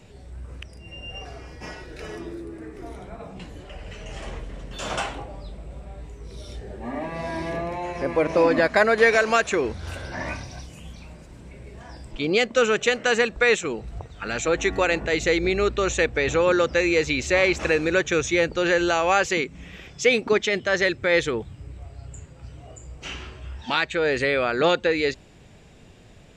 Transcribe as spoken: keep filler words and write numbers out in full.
En Puerto Boyacá no llega el macho. quinientos ochenta es el peso. A las ocho y cuarenta y seis minutos se pesó lote dieciséis, tres mil ochocientos es la base, cinco ochenta es el peso. Macho de ceba, lote diez.